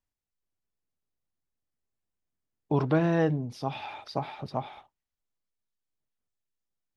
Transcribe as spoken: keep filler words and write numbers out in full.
أوربان، صح صح صح.